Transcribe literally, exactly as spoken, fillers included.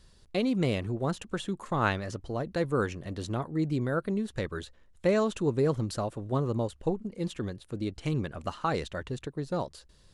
Any man who wants to pursue crime as a polite diversion and does not read the American newspapers fails to avail himself of one of the most potent instruments for the attainment of the highest artistic results.